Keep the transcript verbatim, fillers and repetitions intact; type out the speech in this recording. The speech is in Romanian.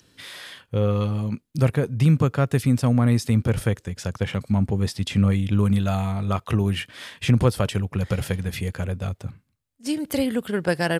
Doar că, din păcate, ființa umană este imperfectă, exact așa cum am povestit și noi luni la, la Cluj, și nu poți face lucrurile perfect de fiecare dată. Zi-mi trei lucruri pe care